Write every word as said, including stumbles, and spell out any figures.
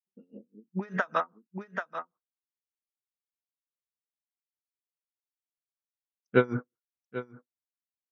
nguyên tập không? Nguyên tập không? Ừ, ừ.